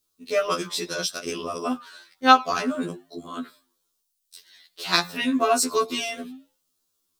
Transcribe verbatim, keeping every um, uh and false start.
kello yksitoista illalla ja painoin nukkumaan. Catherine palasi kotiin.